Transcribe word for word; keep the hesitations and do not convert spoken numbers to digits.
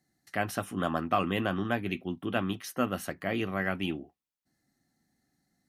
Descansa fonamentalment en una agricultura mixta de secà i regadiu.